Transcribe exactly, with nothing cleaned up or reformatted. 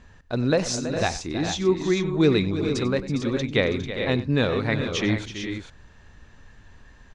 Unless, that is, you agree willingly to let me do it again, and no handkerchief.